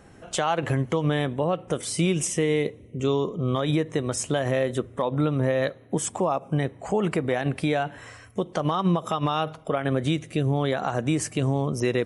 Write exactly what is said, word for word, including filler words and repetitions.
चार घंटों में बहुत तफसील से जो नौइयत मसला है, जो प्रॉब्लम है, उसको आपने खोल के बयान किया। वो तमाम मकामात कुरान मजीद के हों या अहदीस के हों, ज़ेर